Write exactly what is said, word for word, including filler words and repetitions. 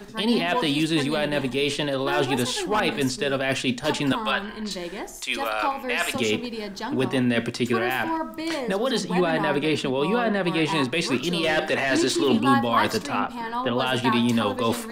Any app that uses U I navigation, it allows you to swipe instead of actually touching the button to uh, navigate within their particular app. Now, what is U I navigation? Well, U I navigation is basically any app that has this little blue bar at the top that allows you to, you know, go